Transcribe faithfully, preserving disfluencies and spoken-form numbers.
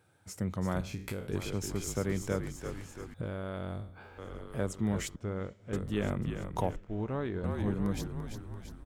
Aztán a másik kérdés az, hogy szerinted ez most egy ilyen kapóra jön, hogy most